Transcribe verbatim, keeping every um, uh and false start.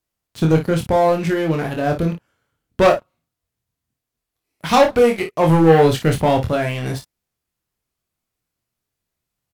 to the Chris Paul injury when it had happened. But how big of a role is Chris Paul playing in this?